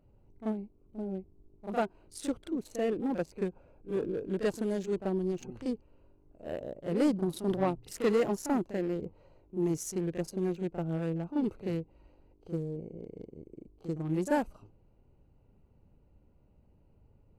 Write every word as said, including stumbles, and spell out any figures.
Oui, oui, oui. Enfin, surtout celle, non, parce que le, le, le personnage joué par Monia Chokri, euh, elle est dans son droit, puisqu'elle est enceinte, elle est... mais c'est le personnage joué par Ariel Larompre qui est, qui, est, qui est dans les affres.